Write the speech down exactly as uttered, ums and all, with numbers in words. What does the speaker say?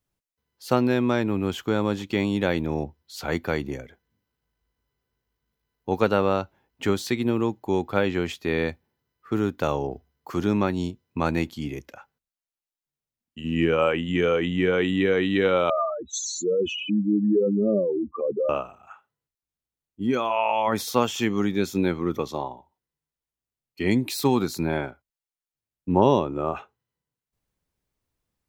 さんねんまえの野宿山事件以来の再会である。岡田は助手席のロックを解除して古田を車に招き入れた。いやいやいやいやいや、久しぶりやな、岡田。いやー、久しぶりですね、古田さん。元気そうですね。まあな。